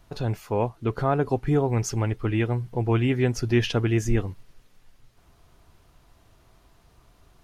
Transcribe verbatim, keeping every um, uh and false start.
weiterhin vor, lokale Gruppierungen zu manipulieren, um Bolivien zu destabilisieren.